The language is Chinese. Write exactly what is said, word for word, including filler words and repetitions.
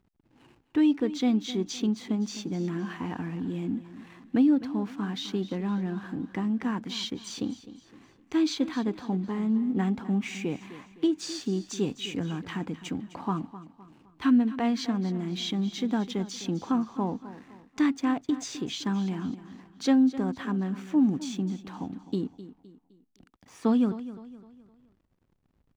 对一个正值青春期的男孩而言，没有头发是一个让人很尴尬的事情，但是他的同班男同学一起解决了他的窘况。他们班上的男生知道这情况后，大家一起商量，征得他们父母亲的同意。所有